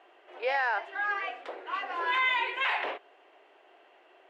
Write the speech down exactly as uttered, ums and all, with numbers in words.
Yeah. That's right. Bye-bye.